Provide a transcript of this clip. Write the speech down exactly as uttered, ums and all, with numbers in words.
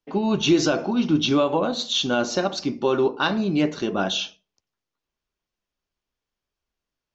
Lajku dźě za kóždu dźěławosć na serbskim polu ani njetrjebaš.